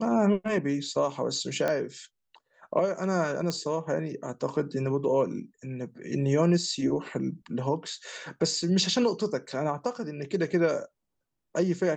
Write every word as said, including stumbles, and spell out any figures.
آه ميبي الصراحه، بس مش عارف. اه انا انا الصراحه يعني اعتقد ان برضه اه ان ان يونس يروح ال- الهوكس. بس مش عشان نقطتك، انا اعتقد ان كده كده اي فرقه